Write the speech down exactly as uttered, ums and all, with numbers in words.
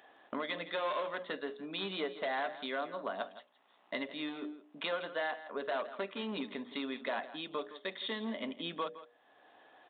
And we're going to go over to this Media tab here on the left. And if you go to that without clicking, you can see we've got eBooks Fiction and eBooks